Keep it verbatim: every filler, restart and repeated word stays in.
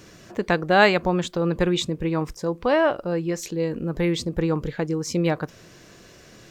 И тогда я помню, что на первичный прием в ЦЛП, если на первичный прием приходила семья,